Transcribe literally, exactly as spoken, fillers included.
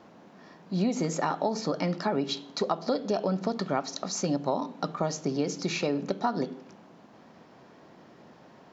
Users are also encouraged to upload their own photographs of Singapore across the years to share with the public.